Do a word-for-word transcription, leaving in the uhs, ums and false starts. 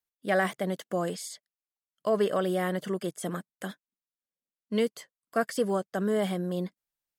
ja lähtenyt pois. Ovi oli jäänyt lukitsematta. Nyt, kaksi vuotta myöhemmin,